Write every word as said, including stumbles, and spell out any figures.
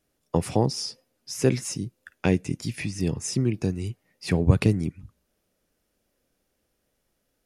En France, celle-ci a été diffusée en simultané sur Wakanim.